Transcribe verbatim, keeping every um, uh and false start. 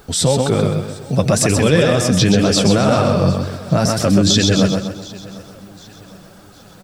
On sent qu'on va passer le relais, hein, cette génération-là, euh, ah, cette fameuse génération.